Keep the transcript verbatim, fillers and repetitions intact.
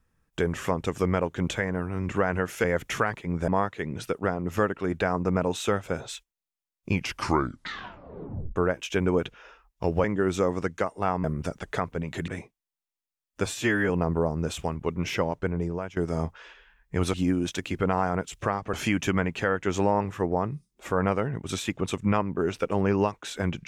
in front of the metal container and ran her fave tracking the markings that ran vertically down the metal surface. Each crate were etched into it a wingers over the Gutlaum that the company could be. The serial number on this one wouldn't show up in any ledger, though. It was used to keep an eye on its proper few too many characters long, for one. For another, it was a sequence of numbers that only Lux and